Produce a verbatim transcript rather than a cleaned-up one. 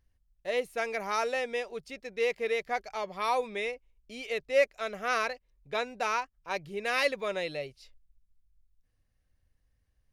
एहि सङ्ग्रहालयमे उचित देखरेखक अभावमे ई एतेक अन्हार, गन्दा आ घिनायल बनल अछि।